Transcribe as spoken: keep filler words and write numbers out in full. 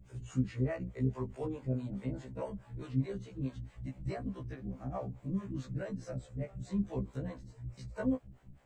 sugere, ele propõe encaminhamentos. Então, eu diria o seguinte, que dentro do tribunal, um dos grandes aspectos importantes estão